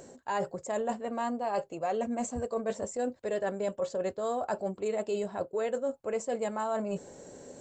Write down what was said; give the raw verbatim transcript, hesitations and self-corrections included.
a escuchar las demandas, a activar las mesas de conversación, pero también, por sobre todo, a cumplir aquellos acuerdos. Por eso el llamado al Ministerio